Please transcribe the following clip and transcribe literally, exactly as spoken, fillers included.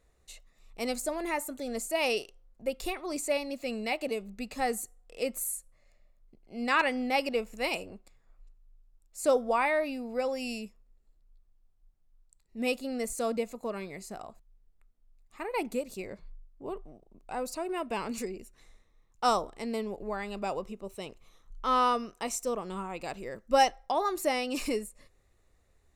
And if someone has something to say, they can't really say anything negative because it's not a negative thing. So why are you really making this so difficult on yourself? How did I get here? What I was talking about boundaries. Oh, and then worrying about what people think. Um, I still don't know how I got here. But all I'm saying is